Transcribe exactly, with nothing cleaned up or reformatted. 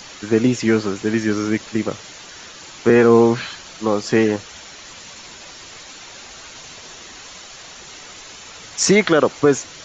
Es delicioso, es delicioso ese clima. Pero, no sé. Sí, claro, pues